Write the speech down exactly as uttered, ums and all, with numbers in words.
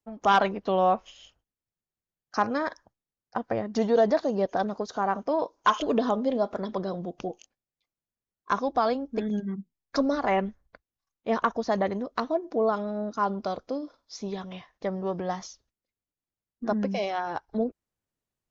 ntar gitu loh. Karena apa ya, jujur aja kegiatan aku sekarang tuh aku udah hampir nggak pernah pegang buku. Aku paling hmm. kemarin yang aku sadarin tuh, aku kan pulang kantor tuh siang ya, jam dua belas. Hmm. Tapi kayak mungkin